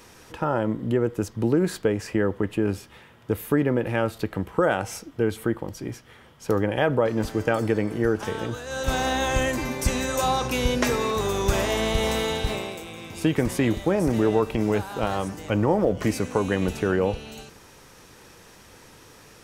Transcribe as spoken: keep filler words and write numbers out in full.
time, give it this blue space here, which is the freedom it has to compress those frequencies. So we're going to add brightness without getting irritating. So you can see when we're working with um, a normal piece of program material,